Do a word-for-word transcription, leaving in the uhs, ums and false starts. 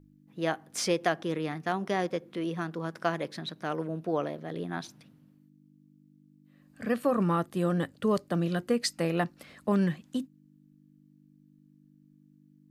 Ja zeta-kirjainta on käytetty ihan tuhatkahdeksansataaluvun puoleen väliin asti. Reformaation tuottamilla teksteillä on it-